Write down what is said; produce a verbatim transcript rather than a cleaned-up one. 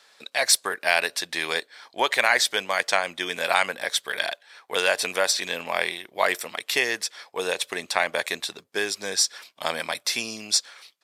an expert at it to do it. What can I spend my time doing that I'm an expert at? Whether that's investing in my wife and my kids, whether that's putting time back into the business um, and my teams,